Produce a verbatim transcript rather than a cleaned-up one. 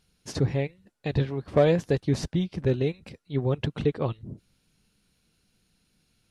to hang, and it requires that you speak the link you want to click on.